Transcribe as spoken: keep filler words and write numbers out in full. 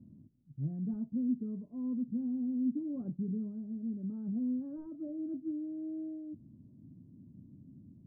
And I think of all the things, what you're doing, and in my head I paint a picture.